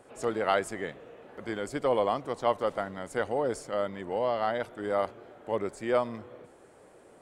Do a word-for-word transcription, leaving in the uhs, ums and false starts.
soll die Reise gehen. Die Südtiroler Landwirtschaft hat ein sehr hohes Niveau erreicht. Wir produzieren